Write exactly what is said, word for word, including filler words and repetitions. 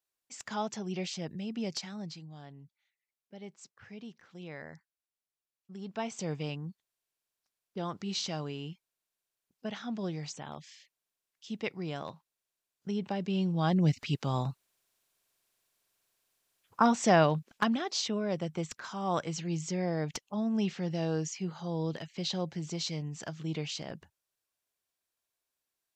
This call to leadership may be a challenging one, but it's pretty clear. Lead by serving. Don't be showy, but humble yourself. Keep it real. Lead by being one with people. Also, I'm not sure that this call is reserved only for those who hold official positions of leadership.